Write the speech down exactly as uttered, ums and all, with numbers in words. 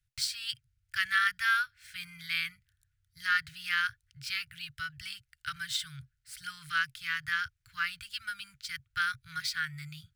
ꯁꯤ ꯀꯅꯥꯗꯥ, Finland, ꯂꯥꯠꯚꯤꯌꯥ, check republic ꯑꯃꯁꯨꯡ ꯁ꯭ꯂꯣꯚꯥꯀꯤꯌꯥꯗ ꯈ꯭ꯋꯥꯏꯗꯒꯤ ꯃꯃꯤꯡ ꯆꯠꯄ ꯃꯁꯥꯟꯅꯅꯤ꯫